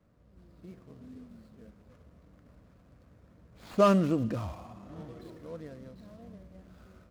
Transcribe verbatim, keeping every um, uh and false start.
Sons of God.